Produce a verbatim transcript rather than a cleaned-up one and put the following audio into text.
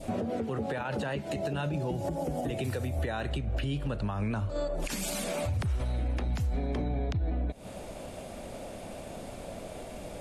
और प्यार चाहे कितना भी हो, लेकिन कभी प्यार की भीख मत मांगना।